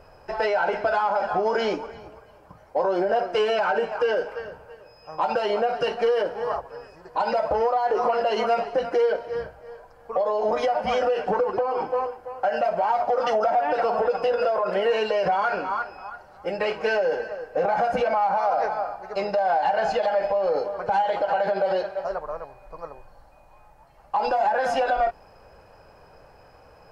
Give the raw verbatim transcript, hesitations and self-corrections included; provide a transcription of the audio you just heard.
அழிப்பதாக கூறி ஒரு இனத்தையே அழித்து அந்த இனத்துக்கு அந்த போராடி கொண்ட இனத்துக்கு ஒரு உரிய தீர்வை கொடுப்போம் என்ற வாக்குறுதி உலகத்துக்கு கொடுத்திருந்த ஒரு நிலையிலே தான் இன்றைக்கு ரகசியமாக இந்த அரசியலமைப்பு தயாரிக்கப்படுகின்றது. அந்த அரசியலமைப்பு